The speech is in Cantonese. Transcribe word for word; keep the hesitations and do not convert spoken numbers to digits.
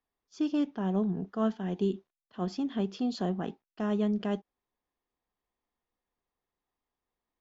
司機大佬唔該快啲，頭先喺天水圍嘉欣街